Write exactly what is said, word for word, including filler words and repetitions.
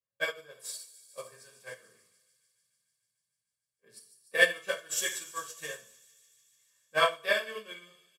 evidence of his integrity. It's Daniel chapter six and verse ten. Now Daniel knew